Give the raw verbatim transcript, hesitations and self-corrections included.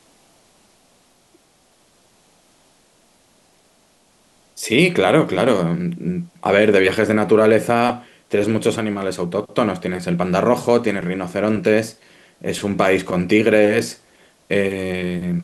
Sí, claro, claro. Mm, A ver, de viajes de naturaleza tienes muchos animales autóctonos. Tienes el panda rojo, tienes rinocerontes, es un país con tigres. eh,